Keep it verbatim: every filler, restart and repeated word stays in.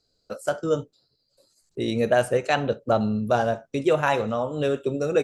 sát thương thì người ta sẽ căn được tầm, và cái chiêu hai của nó nếu chúng tướng được